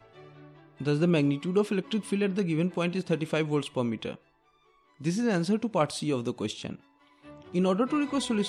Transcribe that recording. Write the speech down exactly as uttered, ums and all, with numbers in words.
Thus the magnitude of electric field at the given point is thirty-five volts per meter. This is the answer to part C of the question. In order to request solution